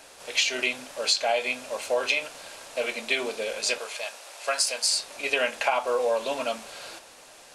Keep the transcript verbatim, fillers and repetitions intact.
extruding or skiving or forging that we can do with a, a zipper fin. For instance, either in copper or aluminum,